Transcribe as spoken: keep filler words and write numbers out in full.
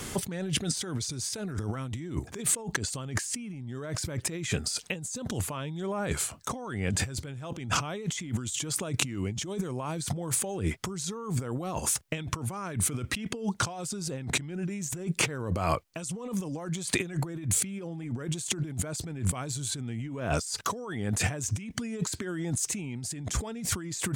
Wealth management services centered around you. They focus on exceeding your expectations and simplifying your life. Corient has been helping high achievers just like you enjoy their lives more fully, preserve their wealth, and provide for the people, causes, and communities they care about. As one of the largest integrated fee-only registered investment advisors in the U S, Corient has deeply experienced teams in twenty-three strategic